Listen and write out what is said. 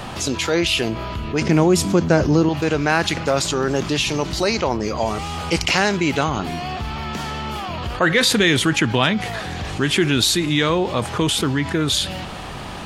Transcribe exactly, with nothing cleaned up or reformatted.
concentration, we can always put that little bit of magic dust or an additional plate on the arm. It can be done. Our guest today is Richard Blank. Richard is C E O of Costa Rica's